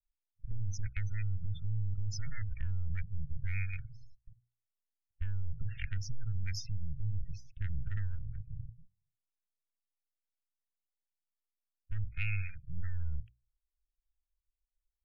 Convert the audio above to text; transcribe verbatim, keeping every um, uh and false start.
سأظل روزان آمدی به دست آب خزر نصیبی اسکندر آمدی آن عهد یاد